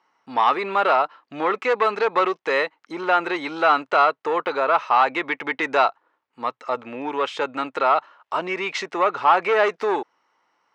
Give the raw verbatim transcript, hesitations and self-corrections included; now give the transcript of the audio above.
ಮಾವಿನ ಮರ ಮೊಳ್ಕೆ ಬಂದ್ರೆ ಬರುತ್ತೆ, ಇಲ್ಲಾಂದ್ರೆ ಇಲ್ಲ ಅಂತ ತೋಟಗಾರ ಹಾಗೆ ಬಿಟ್ಬಿಟ್ಟಿದ್ದ. ಮತ್ ಅದ್ ಮೂರ್ ವರ್ಷದ್ ನಂತ್ರ ಅನಿರೀಕ್ಷಿತವಾಗ್ ಹಾಗೇ ಆಯ್ತು.